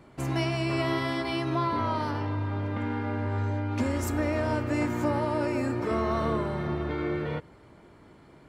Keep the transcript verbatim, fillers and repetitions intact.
Kiss me up before you go.